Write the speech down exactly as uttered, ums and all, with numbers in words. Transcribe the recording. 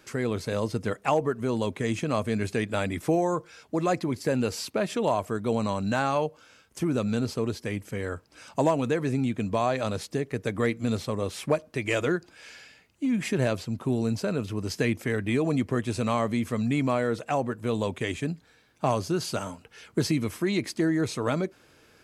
Trailer Sales at their Albertville location off Interstate ninety-four would like to extend a special offer going on now through the Minnesota State Fair. Along with everything you can buy on a stick at the Great Minnesota Sweat Together, you should have some cool incentives with a State Fair deal when you purchase an R V from Niemeyer's Albertville location. How's this sound? Receive a free exterior ceramic